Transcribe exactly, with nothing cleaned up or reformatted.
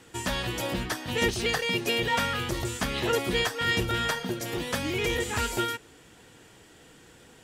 الرجلة حسين ميمون سيد عمار